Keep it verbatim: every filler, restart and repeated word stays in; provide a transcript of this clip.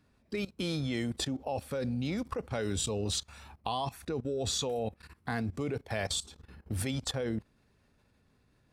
the E U to offer new proposals after Warsaw and Budapest vetoed